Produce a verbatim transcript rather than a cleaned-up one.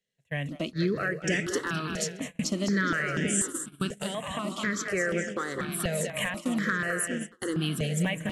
But you are decked out to the nines with all podcast gear required. So Catherine has an amazing microphone.